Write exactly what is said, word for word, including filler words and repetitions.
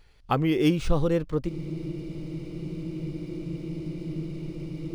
আমি এই শহরের প্রতি